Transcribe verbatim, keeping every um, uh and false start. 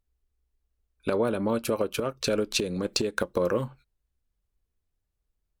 Lawala ma ocwak ocwak calo ceng matye ka poto.